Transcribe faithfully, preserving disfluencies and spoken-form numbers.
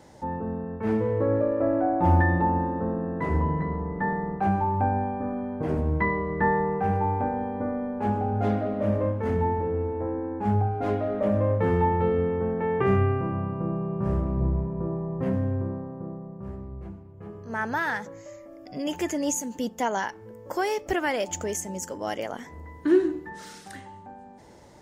Mama, nikada nisam pitala, koja je prva reč koju sam izgovorila?